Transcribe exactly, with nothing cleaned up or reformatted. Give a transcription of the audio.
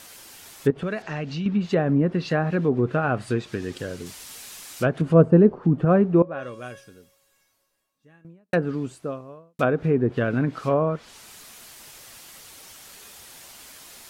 به طور عجیبی جمعیت شهر بوگوتا افزایش پیدا کرده بود و تو فاصله کوتاهی دو برابر شده بود. جمعیت از روستاها برای پیدا کردن کار